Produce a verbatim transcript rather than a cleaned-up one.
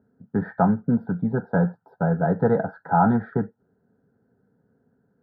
bestanden zu dieser Zeit zwei weitere askanische